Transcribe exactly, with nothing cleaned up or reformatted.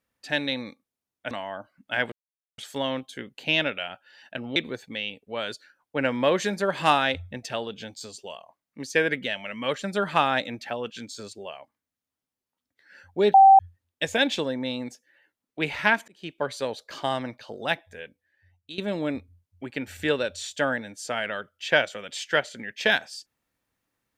attending an R, I was flown to Canada, and what with me was, when emotions are high, intelligence is low. Let me say that again. When emotions are high, intelligence is low. Which essentially means we have to keep ourselves calm and collected, even when we can feel that stirring inside our chest or that stress in your chest.